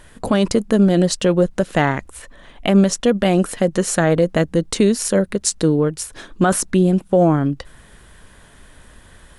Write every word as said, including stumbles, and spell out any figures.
acquainted the minister with the facts, and Mister Banks had decided that the two circuit stewards must be informed.